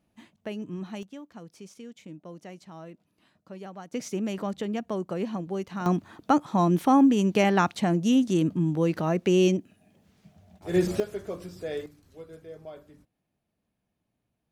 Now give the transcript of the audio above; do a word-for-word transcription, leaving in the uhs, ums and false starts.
並唔係要求撤銷全部制裁。佢又話，即使美國進一步舉行會談，北韓方面嘅立場依然唔會改變。